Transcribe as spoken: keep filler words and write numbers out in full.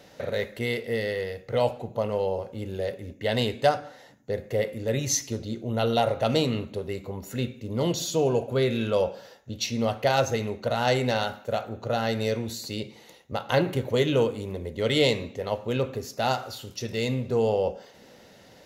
che eh, preoccupano il, il pianeta, perché il rischio di un allargamento dei conflitti, non solo quello vicino a casa in Ucraina tra ucraini e russi, ma anche quello in Medio Oriente, no? Quello che sta succedendo